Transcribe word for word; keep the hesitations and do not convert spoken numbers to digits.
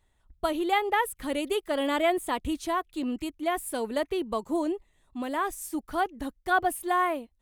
पहिल्यांदाच खरेदी करणाऱ्यांसाठीच्या किंमतीतल्या सवलती बघून मला सुखद धक्का बसलाय.